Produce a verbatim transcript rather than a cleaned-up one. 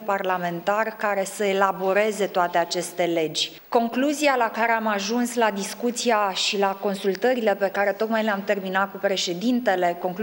parlamentar care să elaboreze toate aceste legi. Concluzia la care am ajuns la discuția și la consultările pe care tocmai le-am terminat cu președintele,